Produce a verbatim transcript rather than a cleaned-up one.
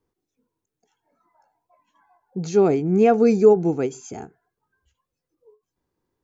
джой не выебывайся